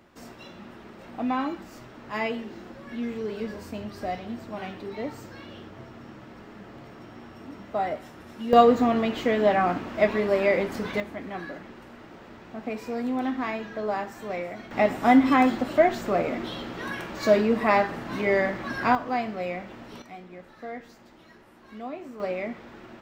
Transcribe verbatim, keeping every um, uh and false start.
amounts. I usually use the same settings when I do this, but you always want to make sure that on every layer it's a different number. Okay, so then you want to hide the last layer and unhide the first layer. So you have your outline layer and your first noise layer